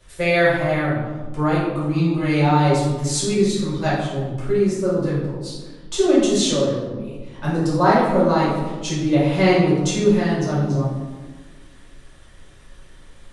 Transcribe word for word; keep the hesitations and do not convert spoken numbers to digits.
Fair hair, bright green-gray eyes with the sweetest complexion and prettiest little dimples, two inches shorter than me, and the delight of her life should be a hen with two hands on his arm.